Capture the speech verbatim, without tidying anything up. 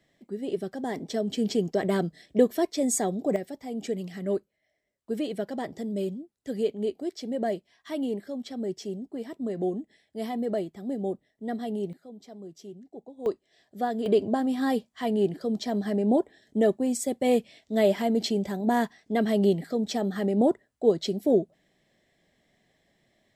Quý vị và các bạn trong chương trình tọa đàm được phát trên sóng của Đài Phát thanh Truyền hình Hà Nội. Quý vị và các bạn thân mến, thực hiện nghị quyết chín mươi bảy trên hai nghìn không trăm mười chín Q H mười bốn ngày hai mươi bảy tháng mười một năm hai nghìn không trăm mười chín của Quốc hội và Nghị định ba mươi hai trên hai nghìn không trăm hai mươi mốt N Q C P ngày hai mươi chín tháng ba năm hai nghìn không trăm hai mươi mốt của Chính phủ.